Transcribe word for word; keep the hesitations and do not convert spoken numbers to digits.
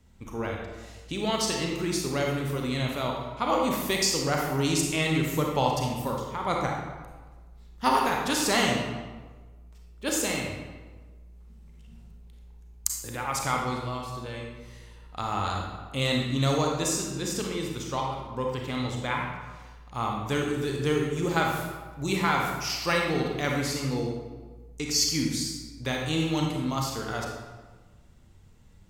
Correct. He wants to increase the revenue for the N F L. How about you fix the referees and your football team first? How about that? How about that? Just saying. Just saying. The Dallas Cowboys lost today. Uh, and you know what? This is this to me is the straw that broke the camel's back. Um, there, there, you have we have strangled every single excuse that anyone can muster as